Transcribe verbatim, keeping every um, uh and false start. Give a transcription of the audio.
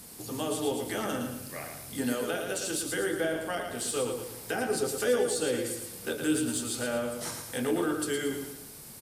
with the muzzle of a gun. Right. You know, that, that's just a very bad practice. So that is a fail-safe that businesses have in order to